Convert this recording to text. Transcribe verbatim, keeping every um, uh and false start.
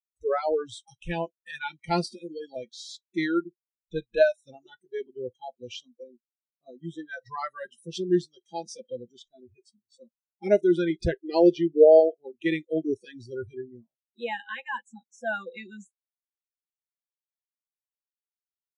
after hours account, and I'm constantly like scared to death that I'm not going to be able to accomplish something uh, using that driver. I just, for some reason, the concept of it just kind of hits me. So I don't know if there's any technology wall or getting older things that are hitting you. Yeah, I got some. So it was